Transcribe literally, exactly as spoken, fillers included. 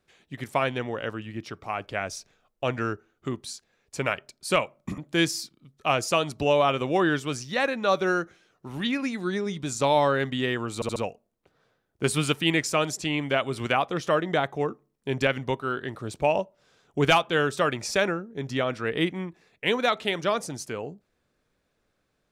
You can find them wherever you get your podcasts under Hoops Tonight. So this uh, Suns blowout of the Warriors was yet another really, really bizarre N B A result. This was a Phoenix Suns team that was without their starting backcourt in Devin Booker and Chris Paul, without their starting center in DeAndre Ayton, and without Cam Johnson still.